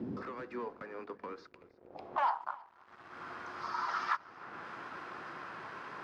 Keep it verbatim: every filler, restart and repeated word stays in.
Sprowadziło panią do Polski. Tak.